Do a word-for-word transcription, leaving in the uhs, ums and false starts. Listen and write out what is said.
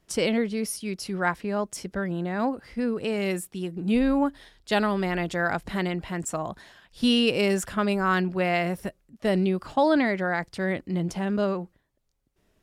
to introduce you to Rafael Tiberino, who is the new general manager of Pen and Pencil. He is coming on with the new culinary director, Ntembo